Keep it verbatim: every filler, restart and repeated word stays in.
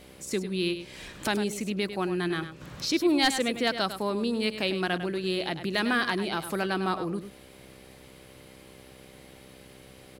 Segu ye famille Sidibe kɔnɔna chifu nya sɛbɛntiya ka fɔ min ye Kayi marabolo ye a bilama ani a fɔlɔlama olu